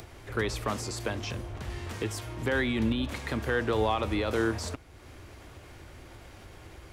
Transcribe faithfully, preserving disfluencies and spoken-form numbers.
race front suspension. It's very unique compared to a lot of the other